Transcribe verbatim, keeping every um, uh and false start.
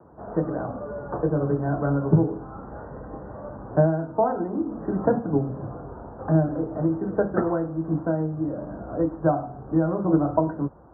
Check it out. Let's have a big round of applause. Uh, finally, should be testable. Um, it, and it should be testable in a way that you can say, uh, it's done. You know, I'm not talking about functional.